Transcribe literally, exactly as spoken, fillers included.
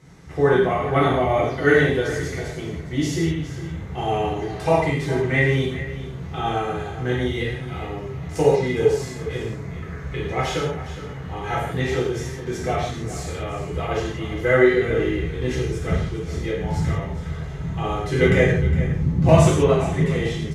Supported by one of our early investors, Caspian V C, um, talking to many, uh, many um, thought leaders in, in Russia, uh, have initial dis discussions uh, with the I G P, very early initial discussions with the city of Moscow, uh, to look at possible applications